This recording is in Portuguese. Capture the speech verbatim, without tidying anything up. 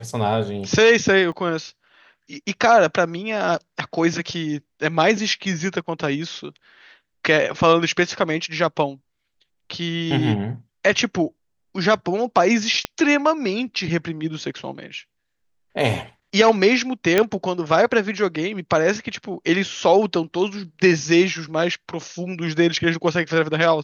personagem. Sei, sei, eu conheço. E, e, cara, pra mim a, a coisa que é mais esquisita quanto a isso, que é, falando especificamente de Japão, que Uhum. é tipo, o Japão é um país extremamente reprimido sexualmente. É. E ao mesmo tempo, quando vai pra videogame, parece que, tipo, eles soltam todos os desejos mais profundos deles que eles não conseguem fazer na vida real.